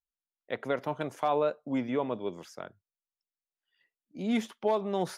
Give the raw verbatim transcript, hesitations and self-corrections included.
é que Vertonghen fala o idioma do adversário. E isto pode não ser